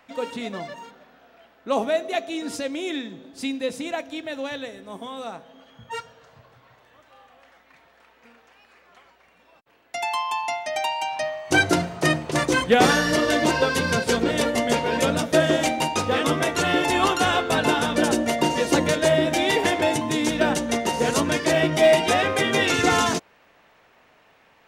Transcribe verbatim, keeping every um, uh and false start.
Cochino. Los vende a quince mil sin decir aquí me duele, no joda. Ya no me gusta mi cancionero, me perdió la fe, ya no me cree ni una palabra, piensa que le dije mentira, ya no me cree que ella es mi vida.